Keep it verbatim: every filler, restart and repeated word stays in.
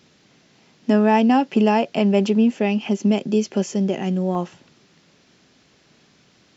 Naraina Pillai and Benjamin Frank has met this person that I know of